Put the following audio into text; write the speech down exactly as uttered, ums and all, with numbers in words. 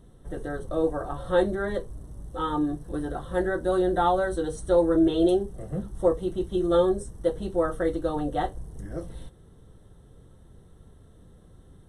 that there's over a hundred, um, was it a hundred billion dollars that is still remaining mm-hmm. for P P P loans that people are afraid to go and get. Yep.